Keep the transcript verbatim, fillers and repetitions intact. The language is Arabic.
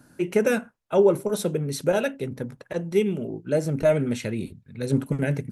كده اول فرصه بالنسبه لك انت بتقدم ولازم تعمل مشاريع، لازم تكون عندك